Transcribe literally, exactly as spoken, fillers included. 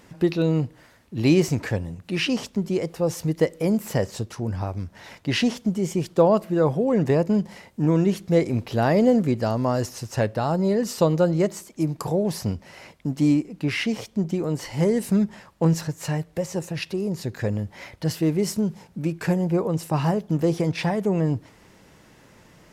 Kapiteln lesen können. Geschichten, die etwas mit der Endzeit zu tun haben. Geschichten, die sich dort wiederholen werden, nun nicht mehr im Kleinen, wie damals zur Zeit Daniels, sondern jetzt im Großen. Die Geschichten, die uns helfen, unsere Zeit besser verstehen zu können. Dass wir wissen, wie können wir uns verhalten, welche Entscheidungen